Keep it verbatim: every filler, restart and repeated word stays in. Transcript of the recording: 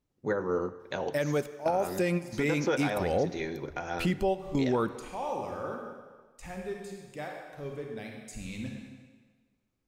wherever else. And with all um, things so being equal, I like to do. Um, people who yeah. were taller tended to get COVID nineteen